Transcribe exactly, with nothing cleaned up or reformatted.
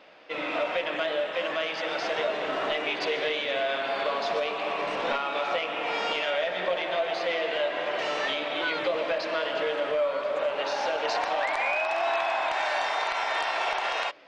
I've been, ama been amazing. I said it on M U T V uh, last week. Um, I think you know everybody knows here that you, you've got the best manager in the world at this, at this club.